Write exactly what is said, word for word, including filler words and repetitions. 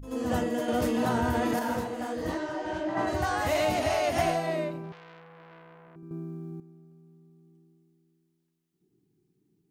La la la la la la la. Hey hey hey.